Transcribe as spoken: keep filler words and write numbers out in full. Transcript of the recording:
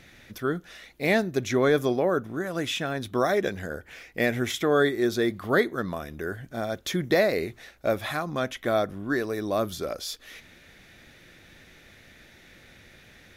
through, and the joy of the Lord really shines bright in her. And her story is a great reminder uh, today of how much God really loves us.